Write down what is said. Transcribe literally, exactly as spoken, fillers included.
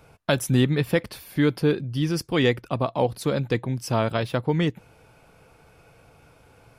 Als Nebeneffekt führte dieses Projekt aber auch zur Entdeckung zahlreicher Kometen.